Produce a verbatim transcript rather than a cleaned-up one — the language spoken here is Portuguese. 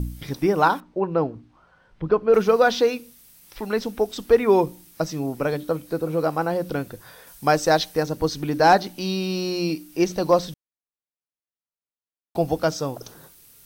perder lá ou não. Porque o primeiro jogo eu achei o Fluminense um pouco superior. Assim, o Bragantino tava tentando jogar mais na retranca. Mas você acha que tem essa possibilidade? E esse negócio de convocação?